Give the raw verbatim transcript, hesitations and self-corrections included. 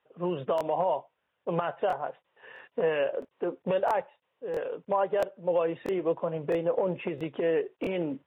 روزنامه ها مطرح هست. بالعکس ما اگر مقایسه‌ای بکنیم بین اون چیزی که این